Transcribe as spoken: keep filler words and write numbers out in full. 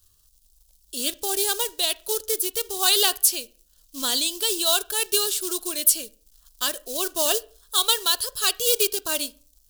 এরপরে আমার ব্যাট করতে যেতে ভয় লাগছে। মালিঙ্গা ইয়র্কার দেওয়া শুরু করেছে আর ওর বল আমার মাথা ফাটিয়ে দিতে পারে।